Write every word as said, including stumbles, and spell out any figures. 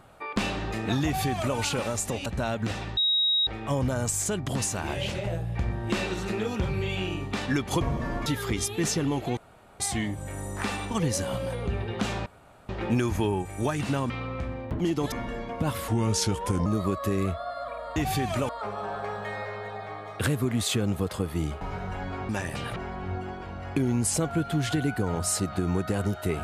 L'effet blancheur instantanable en un seul brossage. Le premier dentifrice spécialement conçu pour les hommes. Nouveau Whitener mis dans parfois certaines nouveautés. Effet blanc révolutionne votre vie. Même une simple touche d'élégance et de modernité.